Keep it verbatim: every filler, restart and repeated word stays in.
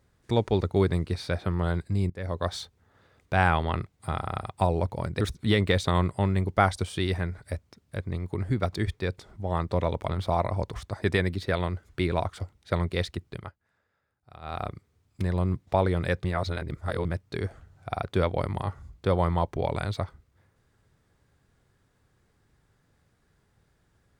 lopulta kuitenkin se semmoinen niin tehokas pääoman ää, allokointi. Just Jenkeissä on, on niin kuin päästy siihen, että, että niin kuin hyvät yhtiöt vaan todella paljon saa rahoitusta. Ja tietenkin siellä on piilaakso, siellä on keskittymä. Ää, niillä on paljon etniä asenneita, niin hän mettyy ää, työvoimaa, työvoimaa puoleensa.